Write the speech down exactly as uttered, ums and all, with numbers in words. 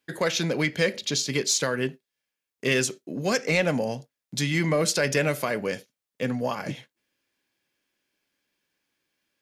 question that we picked just to get started is, what animal do you most identify with and why?